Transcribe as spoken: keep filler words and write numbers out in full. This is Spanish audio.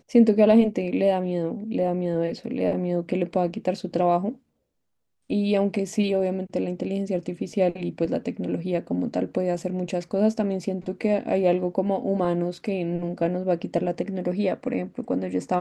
Siento que a la gente le da miedo, le da miedo eso, le da miedo que le pueda quitar su trabajo. Y aunque sí, obviamente la inteligencia artificial y pues la tecnología como tal puede hacer muchas cosas, también siento que hay algo como humanos que nunca nos va a quitar la tecnología. Por ejemplo, cuando yo estaba